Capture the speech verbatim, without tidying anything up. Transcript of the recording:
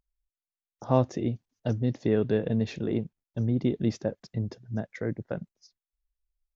Harty, a midfielder initially, immediately stepped into the Metro defence.